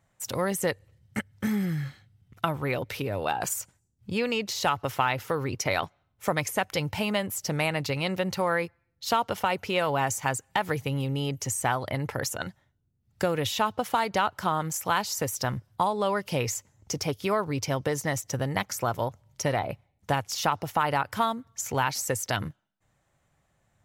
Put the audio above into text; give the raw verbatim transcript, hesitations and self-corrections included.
Or is it a real P O S? You need Shopify for retail. From accepting payments to managing inventory, Shopify P O S has everything you need to sell in person. Go to shopify.com slash system, all lowercase, to take your retail business to the next level today. That's shopify.com slash system.